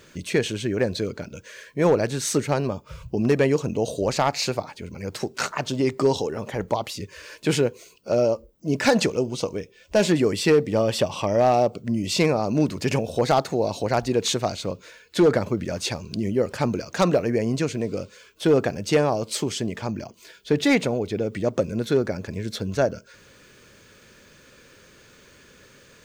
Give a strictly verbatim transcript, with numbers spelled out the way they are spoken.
你确实是有点罪恶感的。因为我来自四川嘛，我们那边有很多活杀吃法，就是把那个兔咔直接割喉，然后开始扒皮，就是呃你看久了无所谓，但是有一些比较小孩啊女性啊目睹这种活杀兔啊活杀鸡的吃法的时候，罪恶感会比较强，你有点看不了看不了的原因就是那个罪恶感的煎熬促使你看不了，所以这种我觉得比较本能的罪恶感肯定是存在的。